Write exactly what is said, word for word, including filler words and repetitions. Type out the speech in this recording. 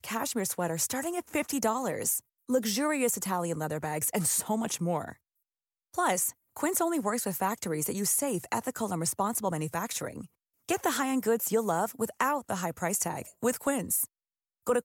cashmere sweater starting at fifty dollars, luxurious Italian leather bags, and so much more. Plus, Quince only works with factories that use safe, ethical, and responsible manufacturing. Get the high-end goods you'll love without the high price tag with Quince. Go to